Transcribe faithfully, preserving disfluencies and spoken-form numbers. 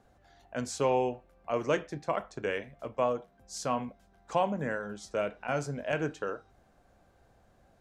And so I would like to talk today about some common errors that, as an editor,